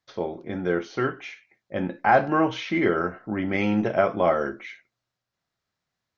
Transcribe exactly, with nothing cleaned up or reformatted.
successful in their search and Admiral Scheer remained at large.